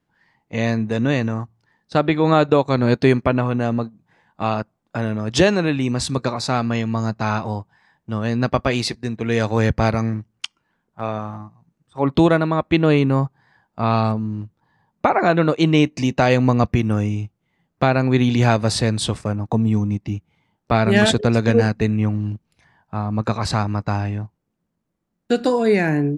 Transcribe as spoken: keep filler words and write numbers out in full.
And ano eh, no? Sabi ko nga, Doc, ano, ito yung panahon na mag, uh, ano, no, generally, mas magkakasama yung mga tao. No? And napapaisip din tuloy ako eh, parang uh, sa kultura ng mga Pinoy, no? Um, parang ano, no, innately tayong mga Pinoy, parang we really have a sense of ano community. Parang yeah, gusto talaga natin yung uh, magkakasama tayo. Totoo yan.